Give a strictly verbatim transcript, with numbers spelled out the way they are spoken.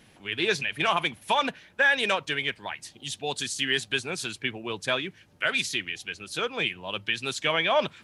really, isn't it? If you're not having fun, then you're not doing it right. Esports is serious business, as people will tell you. Very serious business, certainly. A lot of business going on.